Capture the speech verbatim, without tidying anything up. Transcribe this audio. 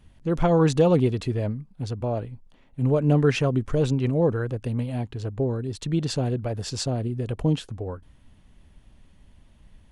Their power is delegated to them as a body, and what number shall be present in order that they may act as a board is to be decided by the society that appoints the board.